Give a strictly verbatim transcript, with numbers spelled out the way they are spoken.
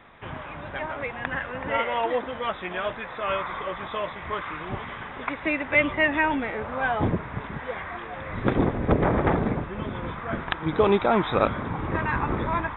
And that was no, it. no, I wasn't rushing you. I did say I was just, I was just asking questions. Did you see the Ben ten helmet as well? Yeah. Have you got any games for that?